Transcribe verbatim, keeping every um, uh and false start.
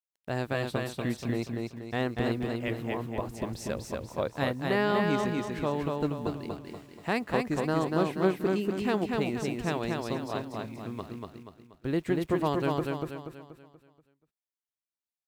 They have vanished on scrutiny and blaming everyone but himself. And now he's in control of the money. Hancock is now much rich for eating camel penis and cowing on life for money. Belligerent bravado.